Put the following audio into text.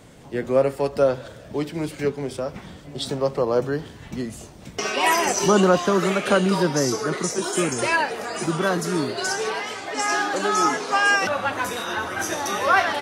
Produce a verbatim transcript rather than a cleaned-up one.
E agora falta oito minutos pro jogo começar. A gente tem que ir lá pra library. E é isso. Mano, ela tá usando a camisa, velho, da professora do Brasil.